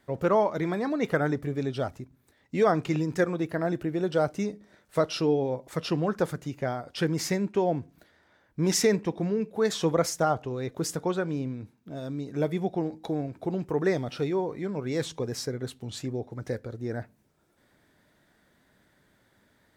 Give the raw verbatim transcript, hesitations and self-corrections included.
Però rimaniamo nei canali privilegiati. Io anche all'interno dei canali privilegiati faccio, faccio molta fatica, cioè mi sento, mi sento comunque sovrastato e questa cosa mi, eh, mi, la vivo con, con, con un problema, cioè io, io non riesco ad essere responsivo come te, per dire.